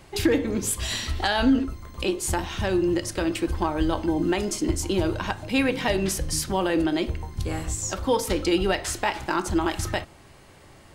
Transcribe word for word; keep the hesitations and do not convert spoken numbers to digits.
Rooms. Um, it's a home that's going to require a lot more maintenance. You know, period homes swallow money. Yes. Of course they do. You expect that, and I expect